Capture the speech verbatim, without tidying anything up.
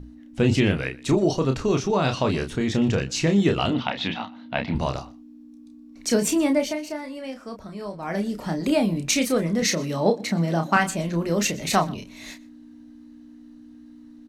分析认为，九五后的特殊爱好也催生着千亿蓝海市场。来听报道。九七年的珊珊因为和朋友玩了一款恋与制作人的手游，成为了花钱如流水的少女。